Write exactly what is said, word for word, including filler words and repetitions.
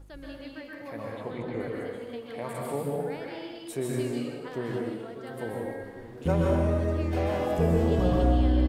So many different okay, talk me through it. Count to four. Ready, two, three, four.